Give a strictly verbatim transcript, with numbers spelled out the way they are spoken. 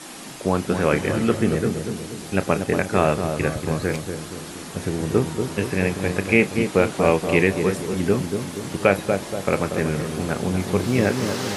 ¿Cuánto se baila? Eso es lo primero. La parte del acabado que quieras conocer. Lo segundo es tener en cuenta que tipo de acabado quieres o estilo tu casa para mantener una uniformidad